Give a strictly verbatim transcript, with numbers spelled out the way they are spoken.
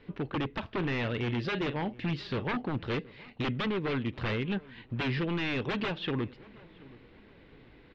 Pour que les partenaires et les adhérents puissent rencontrer les bénévoles du trail, des journées regard sur le